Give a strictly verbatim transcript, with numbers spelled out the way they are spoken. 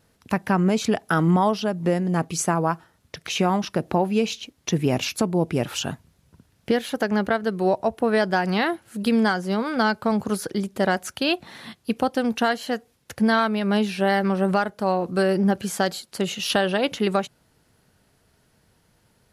taka myśl, a może bym napisała czy książkę, powieść, czy wiersz. Co było pierwsze? Pierwsze tak naprawdę było opowiadanie w gimnazjum na konkurs literacki i po tym czasie tknęła mnie myśl, że może warto by napisać coś szerzej, czyli właśnie